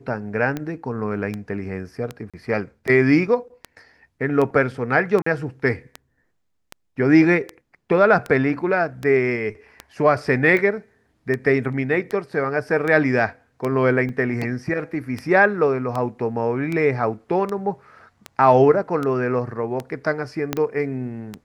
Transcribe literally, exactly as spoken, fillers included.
tan grande con lo de la inteligencia artificial. Te digo, en lo personal yo me asusté. Yo dije, todas las películas de Schwarzenegger, de Terminator, se van a hacer realidad con lo de la inteligencia artificial, lo de los automóviles autónomos, ahora con lo de los robots que están haciendo en,